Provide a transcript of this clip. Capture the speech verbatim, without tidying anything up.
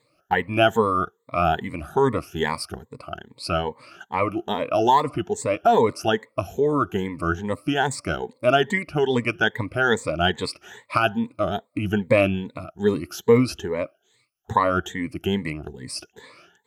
I'd never uh, even heard of Fiasco at the time. So I would, I, a lot of people say, oh, it's like a horror game version of Fiasco. And I do totally get that comparison. I just hadn't uh, even been uh, really exposed to it prior to the game being released.